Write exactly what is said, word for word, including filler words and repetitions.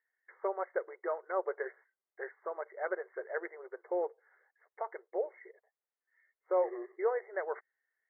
so much that we don't know, but there's there's so much evidence that everything we've been told is fucking bullshit. So mm-hmm. the only thing that we're